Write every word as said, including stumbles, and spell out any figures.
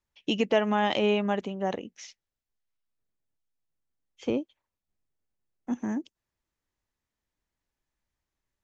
y quitar Ma- eh, Martin Garrix. ¿Sí? Ajá.